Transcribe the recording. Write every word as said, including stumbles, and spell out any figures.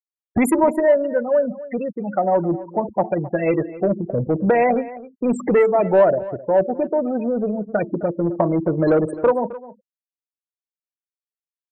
E se você ainda não é inscrito no canal do desconto passagens aéreas ponto com ponto b r, se inscreva agora, pessoal, porque todos os dias a gente está aqui passando somente as melhores promoções